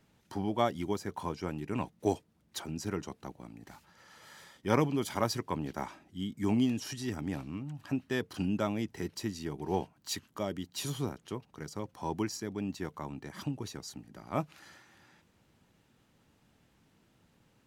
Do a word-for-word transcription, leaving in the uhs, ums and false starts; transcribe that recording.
부부가 이곳에 거주한 일은 없고 전세를 줬다고 합니다. 여러분도 잘 아실 겁니다. 이 용인 수지하면 한때 분당의 대체 지역으로 집값이 치솟았죠. 그래서 버블 세븐 지역 가운데 한 곳이었습니다.